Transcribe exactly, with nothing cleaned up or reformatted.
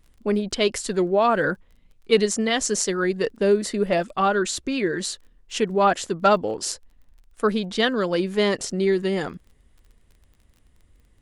when he takes to the water, it is necessary that those who have otter spears should watch the bubbles, for he generally vents near them.